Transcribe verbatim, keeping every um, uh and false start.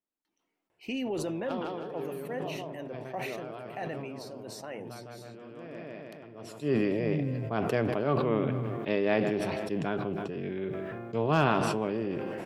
He was a member of the French and the Prussian academies of the sciences.スキー、まあ、テンポよく焼いてるさせていただくっていうのはすごい